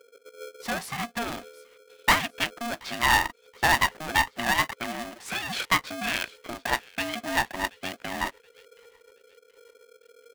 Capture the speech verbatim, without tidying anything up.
そうすると、あえてコーチが合わなくなって合わなくても選手たちでこうバックに上がっていくような